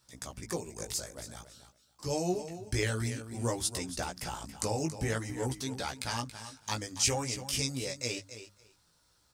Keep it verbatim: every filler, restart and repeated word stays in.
and company. Go to the website right now. Goldberry Roasting dot com. Goldberry Roasting dot com. I'm enjoying Kenya eight.